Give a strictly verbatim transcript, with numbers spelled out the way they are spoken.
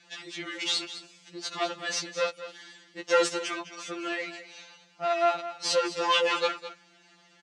energy release. It's kind of messy, but it does the job for me. Uh, so do I never.